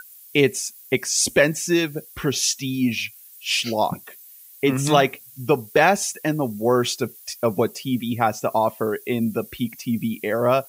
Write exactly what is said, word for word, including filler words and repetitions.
It's expensive prestige schlock. It's mm-hmm. like the best and the worst of of what T V has to offer in the peak T V era.